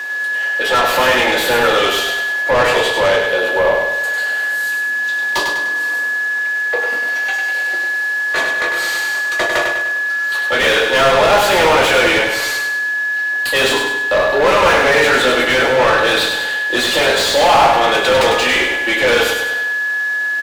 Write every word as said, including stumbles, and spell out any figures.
It's not finding the center of those partials quite as well. Okay, now the last thing I want to show you is uh, one of my measures of a good horn is, is can it slop on the double G? Because